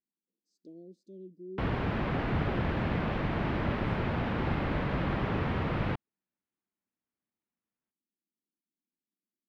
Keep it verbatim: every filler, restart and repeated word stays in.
Star-studded group.